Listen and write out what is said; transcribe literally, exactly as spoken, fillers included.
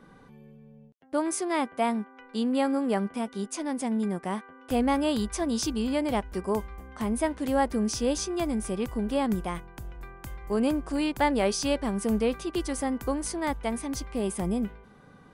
똥숭아 악당 임영웅 영탁 이천원 장민호가 대망의 이천이십일 년을 앞두고 관상풀이와 동시에 신년 운세를 공개합니다. 오는 구일 밤 열 시에 방송될 티비조선 똥숭아 악당 삼십 회에서는